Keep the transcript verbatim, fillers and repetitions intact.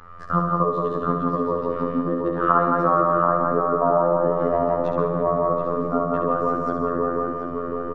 Come close to the with hides our hides our ball and to us his word.